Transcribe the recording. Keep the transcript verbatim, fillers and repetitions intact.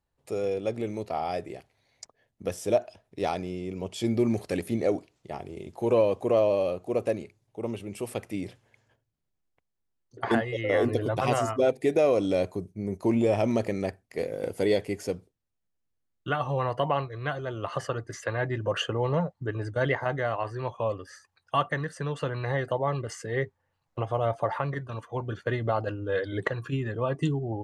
لاجل المتعه عادي يعني. بس لا يعني الماتشين دول مختلفين قوي، يعني كرة كرة كرة تانية، كرة مش بنشوفها كتير. ده انت حقيقي انت يعني كنت حاسس للأمانة. بقى بكده، ولا كنت من كل همك انك آه، فريقك يكسب؟ لا هو أنا طبعا النقلة اللي حصلت السنة دي لبرشلونة بالنسبة لي حاجة عظيمة خالص. اه كان نفسي نوصل النهائي طبعا، بس ايه، أنا فر- فرحان جدا وفخور بالفريق بعد ال- اللي كان فيه دلوقتي،